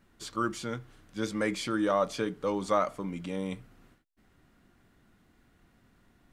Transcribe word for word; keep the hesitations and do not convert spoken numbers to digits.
description. Just make sure y'all check those out for me, gang.